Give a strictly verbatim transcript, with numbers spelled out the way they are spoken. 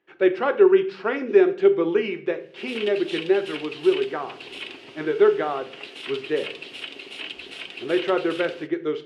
They tried to retrain them to believe that King Nebuchadnezzar was really God and that their God was dead. And they tried their best to get those